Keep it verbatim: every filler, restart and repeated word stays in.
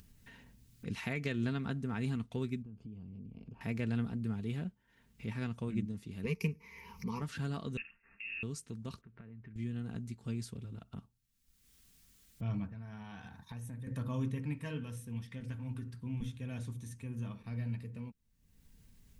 الحاجه اللي انا مقدم عليها انا قوي جدا فيها، يعني الحاجه اللي انا مقدم عليها هي حاجه انا قوي جدا فيها، لكن ما اعرفش هل اقدر وسط الضغط بتاع الانترفيو ان انا ادي كويس ولا لا. فاهمك. انا حاسس انك انت قوي تكنيكال، بس مشكلتك ممكن تكون مشكله سوفت سكيلز او حاجه، انك انت ممكن